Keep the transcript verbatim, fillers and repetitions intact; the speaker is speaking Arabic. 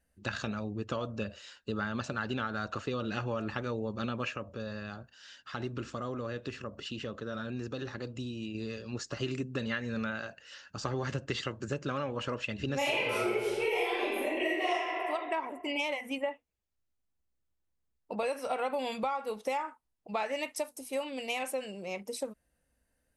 بتدخن او بتقعد، يبقى مثلا قاعدين على كافيه ولا قهوه ولا حاجه، وابقى انا بشرب آه، حليب بالفراوله وهي بتشرب شيشه وكده. انا بالنسبه لي الحاجات دي مستحيل جدا يعني ان انا اصاحب واحده بتشرب، بالذات لو انا ما بشربش. يعني في ما ناس هي مش مش كده يعني، بس افرض انت شفت واحده وحسيت ان هي لذيذه وبدأت تقربوا من بعض وبتاع، وبعدين اكتشفت في يوم ان هي مثلا يعني بتشرب